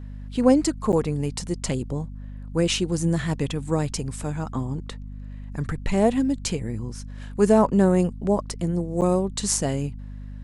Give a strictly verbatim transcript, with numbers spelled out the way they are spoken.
He went accordingly to the table, where she was in the habit of writing for her aunt, and prepared her materials without knowing what in the world to say.